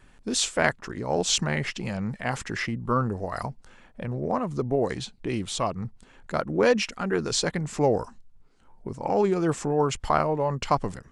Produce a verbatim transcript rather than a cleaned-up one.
This factory all smashed in after she'd burned a while, and one of the boys, Dave Sodden, got wedged under the second floor, with all the other floors piled on top of him.